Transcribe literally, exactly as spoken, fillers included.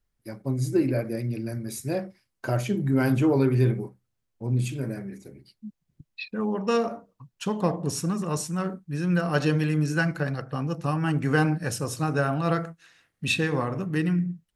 Yapmanızı da ileride engellenmesine karşı bir güvence olabilir bu. Onun için önemli tabii ki. İşte orada çok haklısınız. Aslında bizim de acemiliğimizden kaynaklandı. Tamamen güven esasına dayanarak bir şey vardı. Benim